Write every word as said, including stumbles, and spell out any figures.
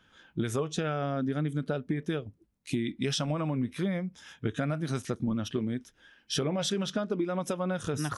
לזהות שהדירה נבנתה על פי היתר. כי יש המון המון מקרים, וכאן את נכנסת לתמונה שלומית, שלא מאשרים משכנתא בגלל מצב הנכס.